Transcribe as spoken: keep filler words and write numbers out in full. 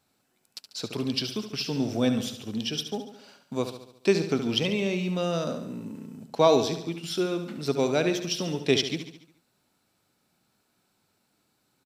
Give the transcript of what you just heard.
сътрудничество, включително военно сътрудничество. В тези предложения има клаузи, които са за България изключително тежки.